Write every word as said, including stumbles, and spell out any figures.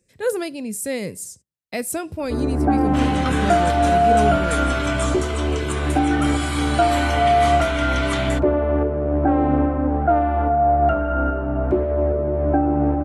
It doesn't make any sense. At some point, you need to be completely and get over it.